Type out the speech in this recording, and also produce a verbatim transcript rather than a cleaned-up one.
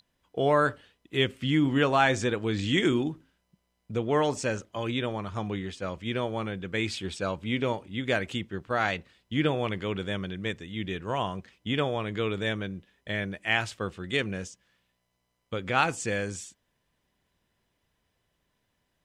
Or if you realize that it was you, the world says, oh, you don't want to humble yourself. You don't want to debase yourself. You don't. You got to keep your pride. You don't want to go to them and admit that you did wrong. You don't want to go to them and, and ask for forgiveness. But God says,